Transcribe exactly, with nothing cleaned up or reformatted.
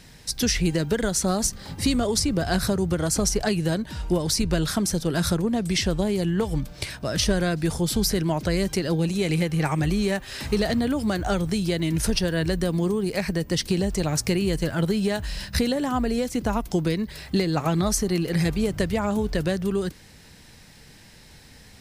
استشهد بالرصاص، فيما أصيب آخر بالرصاص أيضا، وأصيب الخمسة الآخرون بشظايا اللغم. وأشار بخصوص المعطيات الأولية لهذه العملية إلى أن لغما أرضيا انفجر لدى مرور إحدى التشكيلات العسكرية الأرضية خلال عمليات تعقب للعناصر الإرهابية تبعه تبادل